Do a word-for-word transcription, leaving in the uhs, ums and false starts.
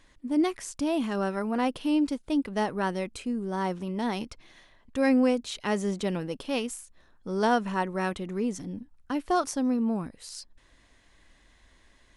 The next day, however, when I came to think of that rather too lively night, during which, as is generally the case, love had routed reason, I felt some remorse.